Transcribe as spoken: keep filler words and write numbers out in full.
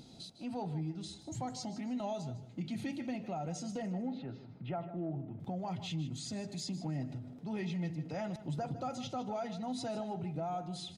envolvidos com facção criminosa. E que fique bem claro, essas denúncias, de acordo com o artigo cento e cinquenta do Regimento Interno, os deputados estaduais não serão obrigados